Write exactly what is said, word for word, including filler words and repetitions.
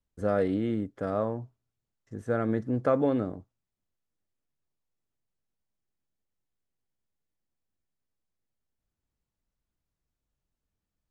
aí e tal. Sinceramente não tá bom não.